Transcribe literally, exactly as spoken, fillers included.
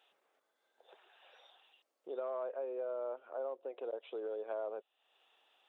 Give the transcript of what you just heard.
You know, I I, uh, I don't think it actually really had.